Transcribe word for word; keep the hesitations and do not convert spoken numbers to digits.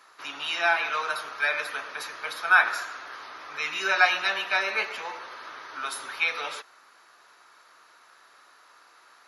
Intimida y logra sustraerle sus especies personales. Debido a la dinámica del hecho, los sujetos